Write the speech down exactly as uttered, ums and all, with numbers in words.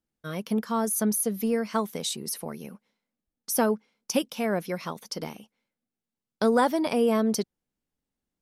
can cause some severe health issues for you. So take care of your health today. eleven a m to